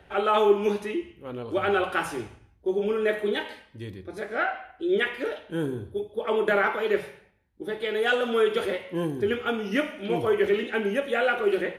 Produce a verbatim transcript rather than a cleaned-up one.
allahul muhti wa anal qasim kooku mënul nekk ku ñàkk parce que ñàkk ku ku amul dara koy def bu fekkee ne yàlla mooy joxe te lim am yëpp moo koy joxe li ñu am yëpp yàllaa koy joxe